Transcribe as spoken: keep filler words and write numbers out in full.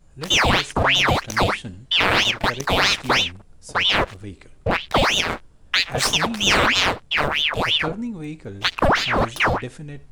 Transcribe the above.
Let's first find the condition or character steering set of a vehicle. As any vehicle, a turning vehicle has a definite